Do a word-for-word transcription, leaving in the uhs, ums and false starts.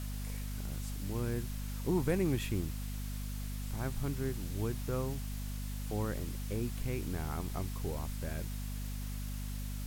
Uh, some wood. Ooh, vending machine. five hundred wood though for an A K. Nah, I'm, I'm cool off that.